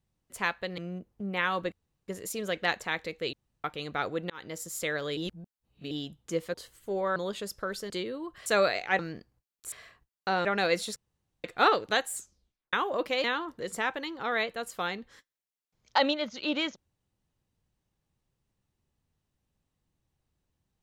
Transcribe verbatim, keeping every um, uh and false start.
it's happening now, because it seems like that tactic that you're talking about would not necessarily be difficult for a malicious person to do. So I, I'm, uh, I don't know, it's just like, oh, that's now? Okay, now? It's happening? Alright, that's fine. I mean, it's it is